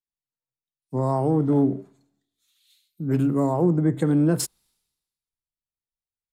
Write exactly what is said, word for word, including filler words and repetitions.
وأعوذ بك من نفس